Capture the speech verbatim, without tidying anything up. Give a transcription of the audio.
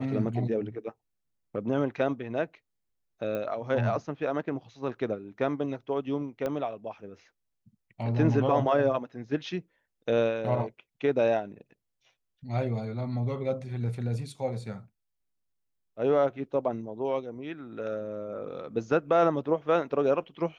رحت مم. الاماكن دي قبل كده. فبنعمل كامب هناك. آه، او هي اه اصلا في اماكن مخصصه لكده، الكامب انك تقعد يوم كامل على البحر بس. اه ده تنزل بقى الموضوع. ميه ما تنزلش، آه، اه ك- كده يعني. ايوه ايوه، لا الموضوع بجد في ال- في اللذيذ خالص يعني. ايوه اكيد طبعا الموضوع جميل، آه، بالذات بقى لما تروح فعلا. انت جربت تروح